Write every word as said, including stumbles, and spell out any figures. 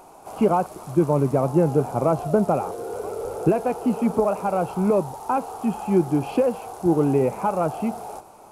qui rate devant le gardien de Harrach Ben Talal. L'attaque qui suit pour Al-Harrach, lob astucieux de Chech pour les Harrachis.